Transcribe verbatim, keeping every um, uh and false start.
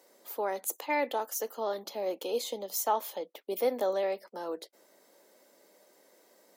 for its paradoxical interrogation of selfhood within the lyric mode.